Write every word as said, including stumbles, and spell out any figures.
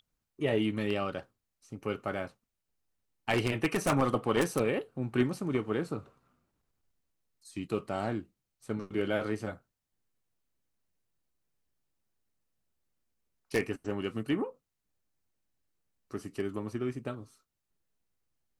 Y ahí media hora, sin poder parar. Hay gente que se ha muerto por eso, ¿eh? Un primo se murió por eso. Sí, total. Se murió de la risa. ¿Qué? ¿Que se murió mi primo? Pues si quieres vamos y lo visitamos.